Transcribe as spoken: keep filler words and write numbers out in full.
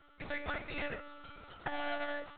So you might be in it. Uh,